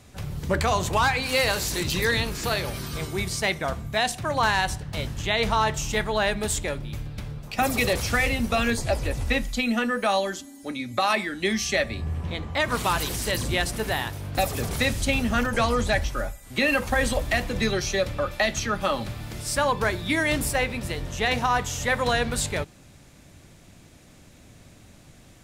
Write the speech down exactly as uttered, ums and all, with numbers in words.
Because Y E S is year-end sale. And we've saved our best for last at J. Hodge Chevrolet of Muskogee. Come get a trade-in bonus up to fifteen hundred dollars when you buy your new Chevy. And everybody says yes to that. Up to fifteen hundred dollars extra. Get an appraisal at the dealership or at your home. Celebrate year-end savings at J. Hodge Chevrolet of Muskogee.